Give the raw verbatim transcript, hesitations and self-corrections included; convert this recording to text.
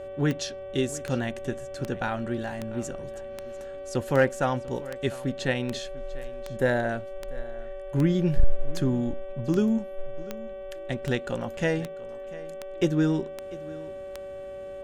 which is connected to the boundary line result. So for example, if we change the green to blue and click on OK, it will